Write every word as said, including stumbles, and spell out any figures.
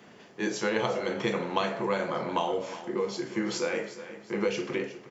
it's very hard to maintain a mic right in my mouth because it feels like maybe I should put it